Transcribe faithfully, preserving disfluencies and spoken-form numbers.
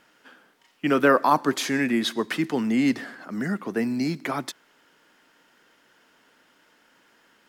You know, there are opportunities where people need a miracle. They need God to